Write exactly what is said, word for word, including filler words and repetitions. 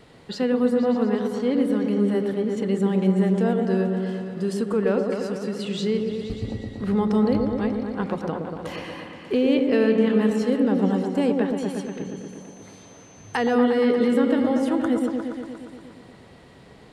Chaleureusement remercier les organisatrices et les organisateurs de, de ce colloque sur ce sujet. Vous m'entendez? Oui, important. Et euh, les remercier de m'avoir invité à y participer. Alors, les, les interventions précédentes.